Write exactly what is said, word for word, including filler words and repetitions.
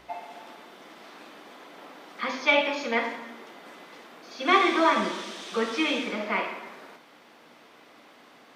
発車いたします。閉まるドアにご注意ください。